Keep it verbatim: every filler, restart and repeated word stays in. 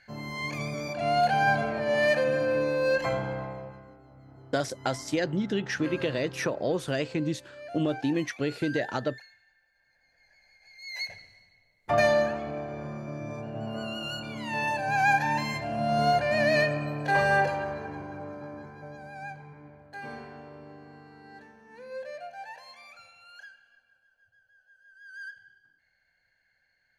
dass ein sehr niedrigschwelliger Reiz schon ausreichend ist, um eine dementsprechende Adaptation